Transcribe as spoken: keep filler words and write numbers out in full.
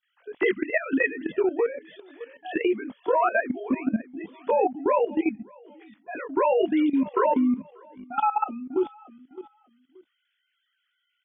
But every now and then it just all works. And even Friday morning, this fog rolled in. And it rolled in from, um, was